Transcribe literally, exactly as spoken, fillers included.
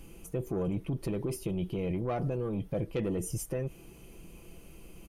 fuori tutte le questioni che riguardano il perché dell'esistenza